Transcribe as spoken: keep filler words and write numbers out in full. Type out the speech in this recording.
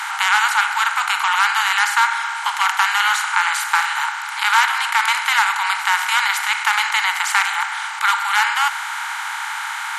pegados al cuerpo que colgando del asa o portándolos a la espalda. Llevar únicamente la documentación estrictamente necesaria, procurando